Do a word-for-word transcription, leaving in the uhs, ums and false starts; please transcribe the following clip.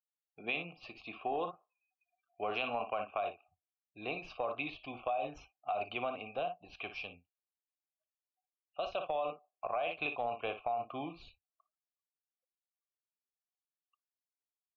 Win sixty-four version one point five. Links for these two files are given in the description. First of all, right click on Platform Tools.